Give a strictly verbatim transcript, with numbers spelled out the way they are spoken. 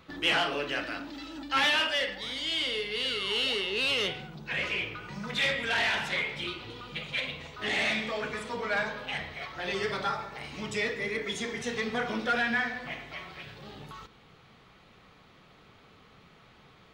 बेहाल हो जाता। आया सेठ जी। अरे मुझे बुलाया सेठ जी। तो और किसको बुलाया? पहले ये बता, मुझे तेरे पीछे पीछे दिन भर घूमता रहना है?